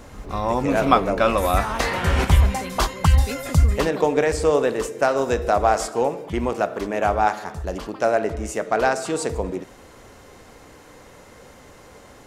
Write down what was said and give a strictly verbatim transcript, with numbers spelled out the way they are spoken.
อ๋อมึงสมัครเหมือนกันเหรอวะ En el Congreso del Estado de Tabasco vimos la primera baja. La diputada Leticia Palacio se convirtió